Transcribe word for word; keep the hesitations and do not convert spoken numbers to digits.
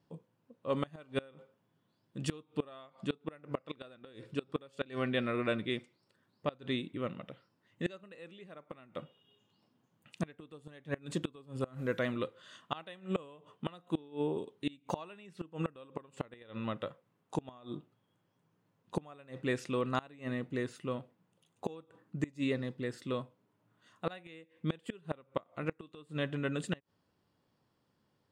ఓ మెహర్ గర్, జోధ్పురా, జోధ్పురా అంటే బట్టలు కాదండి, జోధ్పురా స్టైల్ ఇవ్వండి అని అడగడానికి పదరి ఇవన్నమాట. ఇది కాకుండా ఎర్లీ హరప్పన్ అంటాం, అంటే టూ థౌసండ్ ఎయిట్ హండ్రెడ్ నుంచి టూ థౌసండ్ సెవెన్ హండ్రెడ్ టైంలో. ఆ టైంలో మనకు ఈ కాలనీస్ రూపంలో డెవలప్ అవ్వడం స్టార్ట్ అయ్యారు అనమాట. కుమాల్ కుమాల్ అనే ప్లేస్లో, నారి అనే ప్లేస్లో, కోట్ దిజి అనే ప్లేస్లో, అలాగే మెర్చూర్ హరప్ప అంటే టూ థౌసండ్ ఎయిట్ హండ్రెడ్ నుంచి